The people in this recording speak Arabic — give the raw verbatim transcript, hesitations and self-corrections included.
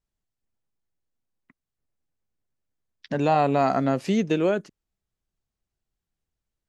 لا لا، انا في دلوقتي